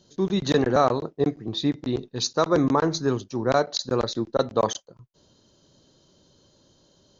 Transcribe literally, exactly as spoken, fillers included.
L'estudi general, en principi, estava en mans dels jurats de la ciutat d'Osca.